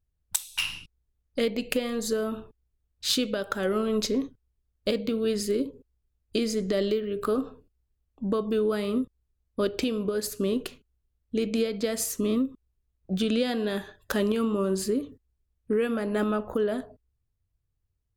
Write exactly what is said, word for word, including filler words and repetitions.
Eddie Kenzo, Sheebah Karungi, Eddie Wizzy, Eazy Da Lyrical, Bobi Wine, Otim Bosmic, Lydia Jasmine, Juliana Kanyomozi, Rema Namakula,